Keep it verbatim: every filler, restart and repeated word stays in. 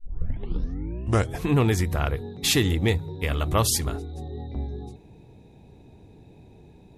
Beh, non esitare. Scegli me e alla prossima.